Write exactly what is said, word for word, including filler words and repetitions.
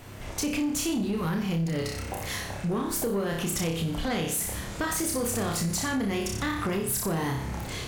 to continue unhindered. Whilst the work is taking place, buses will start and terminate at Great Square.